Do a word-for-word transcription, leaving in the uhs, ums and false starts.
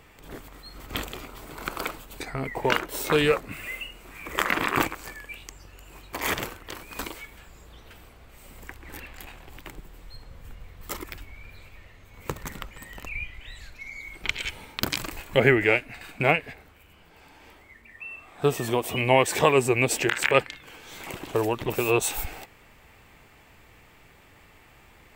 Can't quite see it. Oh, here we go. No. This has got some nice colours in this jet spray. But look at this.